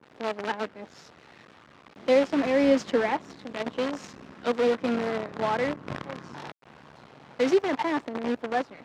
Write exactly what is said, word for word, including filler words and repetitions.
love loudness. There are some areas to rest, benches, overlooking the water. There's even a path underneath the Lesnar.